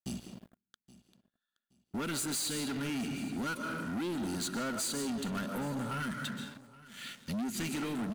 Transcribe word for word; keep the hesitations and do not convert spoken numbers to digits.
What does this say to me? What really is God saying to my own heart? And you think it over.